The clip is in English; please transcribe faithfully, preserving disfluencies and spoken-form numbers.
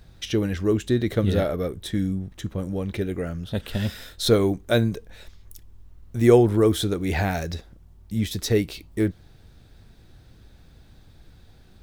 When it's roasted, it comes yeah. out about two two point one kilograms. Okay. So, and the old roaster that we had used to take it.